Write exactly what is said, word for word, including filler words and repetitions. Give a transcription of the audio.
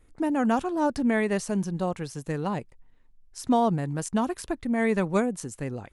Men are not allowed to marry their sons and daughters as they like. Small men must not expect to marry their words as they like.